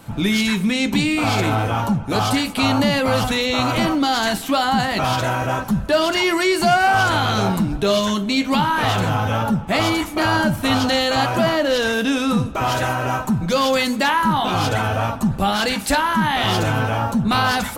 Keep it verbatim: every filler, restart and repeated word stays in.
Leave me be, you're taking everything in my stride. Don't need reason, don't need rhyme. Ain't nothing that I'd rather do. Going down, party time, my friend.